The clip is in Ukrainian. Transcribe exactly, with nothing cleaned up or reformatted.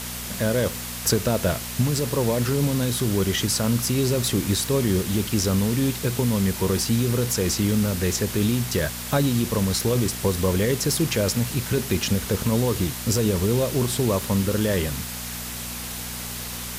РФ. Цитата. «Ми запроваджуємо найсуворіші санкції за всю історію, які занурюють економіку Росії в рецесію на десятиліття, а її промисловість позбавляється сучасних і критичних технологій», заявила Урсула фон дер Ляєн.